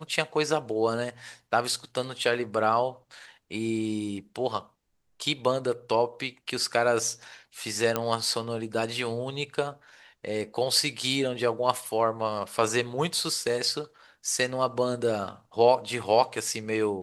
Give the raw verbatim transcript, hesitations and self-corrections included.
não tinha coisa boa, né? Tava escutando Charlie Brown e, porra, que banda top que os caras fizeram uma sonoridade única, é, conseguiram de alguma forma fazer muito sucesso, sendo uma banda rock, de rock assim meio